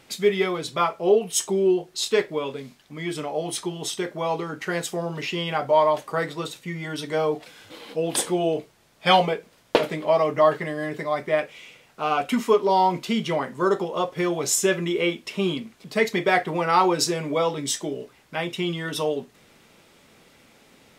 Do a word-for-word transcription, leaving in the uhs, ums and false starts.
This video is about old school stick welding. I'm using an old school stick welder transformer machine I bought off Craigslist a few years ago. Old school helmet, nothing auto darkening or anything like that. Uh, two foot long T-joint, vertical uphill with seventy eighteen. It takes me back to when I was in welding school, nineteen years old.